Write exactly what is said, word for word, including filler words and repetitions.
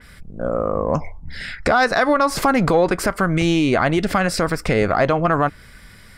No. Guys, everyone else is finding gold except for me. I need to find a surface cave. I don't want to run